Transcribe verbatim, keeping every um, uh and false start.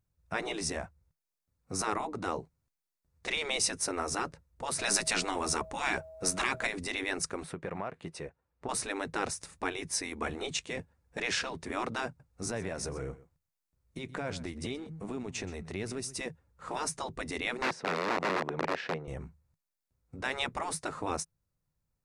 А нельзя. Зарок дал. Три месяца назад, после затяжного запоя, с дракой в деревенском супермаркете, после мытарств полиции и больнички, решил твердо «завязываю». И каждый день, вымученной трезвости, хвастал по деревне своим боевым решением. Да не просто хвастал.